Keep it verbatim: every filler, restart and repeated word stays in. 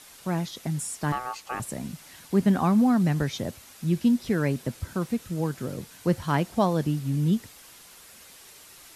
fresh and stylish dressing. With an Armoire membership, you can curate the perfect wardrobe with high-quality, unique